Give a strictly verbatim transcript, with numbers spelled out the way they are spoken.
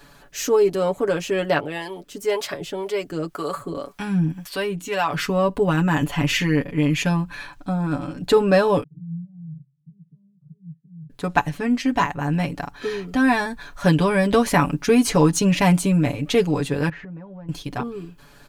说一顿，或者是两个人之间产生这个隔阂。嗯，所以季老说不完满才是人生，嗯，就没有就百分之百完美的。嗯，当然很多人都想追求尽善尽美，这个我觉得是没有问题的。嗯，